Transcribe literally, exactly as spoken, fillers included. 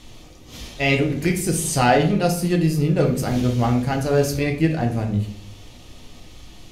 Ey, du kriegst das Zeichen, dass du hier diesen Hinterrücksangriff machen kannst, aber es reagiert einfach nicht.